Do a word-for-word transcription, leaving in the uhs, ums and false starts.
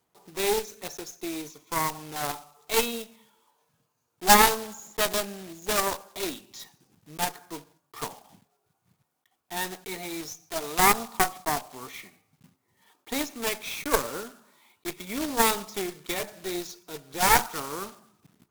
these S S Ds from uh, A one seven zero eight MacBook Pro, and it is the long touch bar version. Please make sure if you want to get this adapter